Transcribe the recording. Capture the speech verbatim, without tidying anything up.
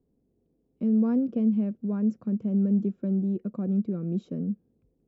and one can have one's contentment differently according to your mission